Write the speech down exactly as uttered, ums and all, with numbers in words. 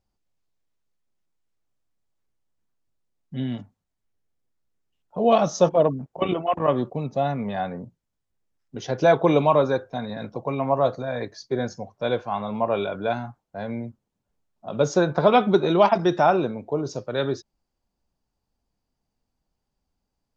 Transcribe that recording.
إمم. هو السفر كل مرّة بيكون فاهم يعني مش هتلاقي كل مرّة زي التانية، أنت كل مرّة هتلاقي experience مختلفة عن المرّة اللي قبلها فاهمني؟ آه، بس أنت خلي بالك بت الواحد بيتعلّم من كل سفرية بيس